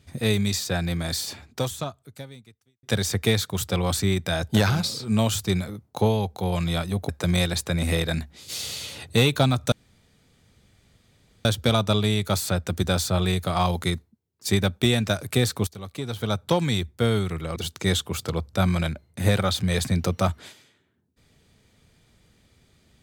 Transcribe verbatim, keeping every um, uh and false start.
Ei missään nimessä. Tuossa kävinkin Twitterissä keskustelua siitä, että Jahas. nostin K K:n ja joku, että mielestäni heidän ei kannata pelata liigassa, että pitäisi saada liiga auki. Siitä pientä keskustelua. Kiitos vielä Tomi Pöyrylle. Oltaisit keskustelut, tämmöinen herrasmies, niin tota...